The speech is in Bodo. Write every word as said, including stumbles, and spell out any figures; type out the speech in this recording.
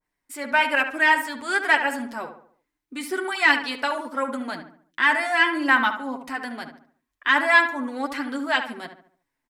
बिसोर बायग्राफोरा जोबोद रागा जोंथाव। बिसोर मैया गेटआव होख्रावदोंमोन आरो आंनि लामाखौ होबथादोंमोन आरो आंखौ न'आव थांनो होआखैमोन।